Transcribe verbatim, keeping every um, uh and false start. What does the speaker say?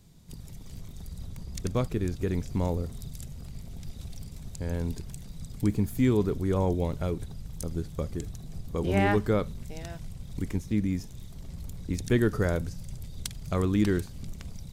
The bucket is getting smaller, and we can feel that we all want out of this bucket. But when yeah. we look up, yeah. we can see these these bigger crabs, our leaders,